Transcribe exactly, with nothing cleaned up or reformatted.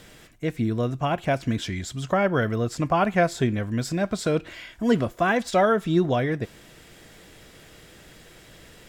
If you love the podcast, make sure you subscribe wherever you listen to podcasts so you never miss an episode, and leave a five-star review while you're there.